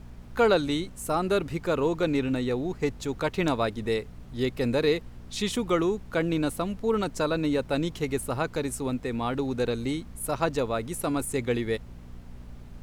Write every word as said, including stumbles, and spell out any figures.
ಮಕ್ಕಳಲ್ಲಿ ಸಾಂದರ್ಭಿಕ ರೋಗನಿರ್ಣಯವು ಹೆಚ್ಚು ಕಠಿಣವಾಗಿದೆ, ಏಕೆಂದರೆ ಶಿಶುಗಳು ಕಣ್ಣಿನ ಸಂಪೂರ್ಣ ಚಲನೆಯ ತನಿಖೆಗೆ ಸಹಕರಿಸುವಂತೆ ಮಾಡುವುದರಲ್ಲಿ ಸಹಜವಾಗಿ ಸಮಸ್ಯೆಗಳಿವೆ.